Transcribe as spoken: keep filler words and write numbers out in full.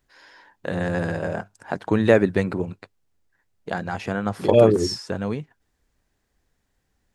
آه هتكون لعب البينج بونج. يعني عشان انا في فترة جامد. الثانوي